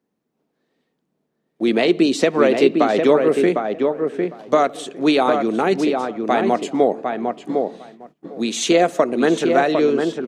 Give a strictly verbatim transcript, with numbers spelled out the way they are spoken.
We may be separated, may be by, separated geography, by geography, but we are, but united, we are united by much more. By much more. We share fundamental we share values, fundamental